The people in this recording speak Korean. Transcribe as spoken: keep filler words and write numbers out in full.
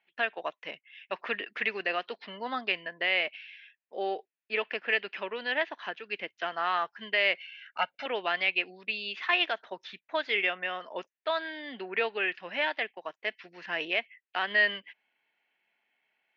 못할 것 같아. 야 그리 그리고 내가 또 궁금한 게 있는데 어 이렇게 그래도 결혼을 해서 가족이 됐잖아. 근데 앞으로 만약에 우리 사이가 더 깊어지려면 어떤 노력을 더 해야 될 것 같아? 부부 사이에? 나는